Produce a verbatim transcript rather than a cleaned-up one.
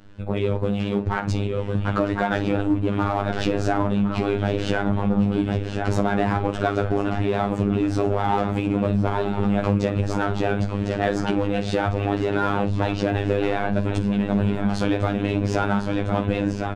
kwenye upati akaonekana akiwa na jamaa wanacheza enjoy maisha na mambo mengine. Sasa baada ya hapo tukaanza kuona pia mfululizo wa video mbalimbali kwenye akaunti ya Snapchat zikionyesha pamoja na maisha yanaendelea na vitu vingine kama hivyo. Maswali yakawa ni mengi sana, mapenzi